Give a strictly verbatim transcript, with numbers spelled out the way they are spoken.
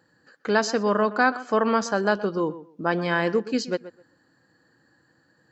Klase borrokak formaz aldatu du, baina edukiz bete du.